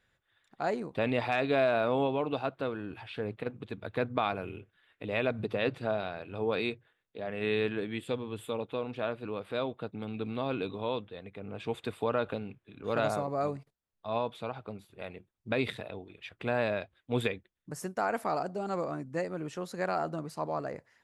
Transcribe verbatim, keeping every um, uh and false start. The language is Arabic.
ايوه. تاني حاجة، هو برضو حتى الشركات بتبقى كاتبة على ال- العلب بتاعتها اللي هو ايه، يعني اللي بيسبب السرطان ومش عارف الوفاة، وكانت من ضمنها الإجهاض. يعني كان شفت في ورقة، كان حاجه الورقة صعبه قوي. اه بصراحة كان يعني بايخة قوي، شكلها مزعج. بس انت عارف، على قد ما انا ببقى متضايق من اللي بيشربوا سجاير، على قد ما بيصعبوا عليا.